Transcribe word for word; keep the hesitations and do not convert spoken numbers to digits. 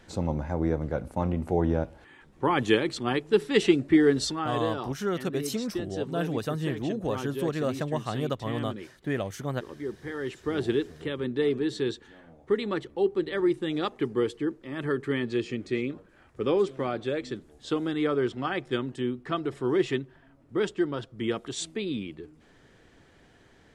Some of them have we haven't gotten funding for yet. Projects like the fishing pier in Slidell. 呃，不是特别清楚，但是我相信，如果是做这个相关行业的朋友呢，对老师刚才。Your parish president Kevin Davis has pretty much opened everything up to Brister and her transition team for those projects and so many others like them to come to fruition. Brister must be up to speed.